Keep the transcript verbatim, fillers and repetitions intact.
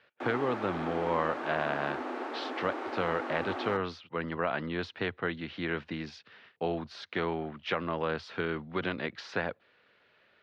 Who were the more uh, stricter editors? When you were at a newspaper, you hear of these old school journalists who wouldn't accept